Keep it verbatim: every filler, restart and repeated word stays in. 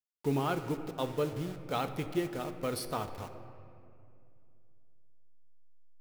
کمار گپت اول بھی کارتکیہ کا پرستار تھا۔